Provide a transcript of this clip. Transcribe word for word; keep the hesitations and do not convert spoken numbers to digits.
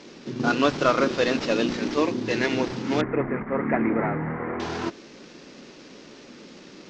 a nuestra referencia del sensor tenemos nuestro sensor calibrado.